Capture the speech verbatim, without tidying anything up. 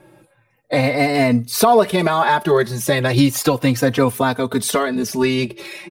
And, and Saleh came out afterwards and saying that he still thinks that Joe Flacco could start in this league.